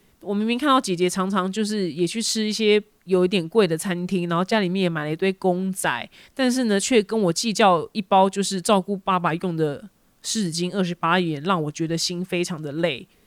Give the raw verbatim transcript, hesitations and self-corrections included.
我明明看到姐姐常常就是也去吃一些有一点贵的餐厅，然后家里面也买了一堆公仔，但是呢却跟我计较一包就是照顾爸爸用的湿纸巾二十八元，让我觉得心非常的累。